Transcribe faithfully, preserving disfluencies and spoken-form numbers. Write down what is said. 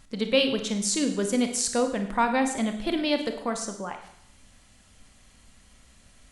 The debate which ensued was in its scope and progress an epitome of the course of life.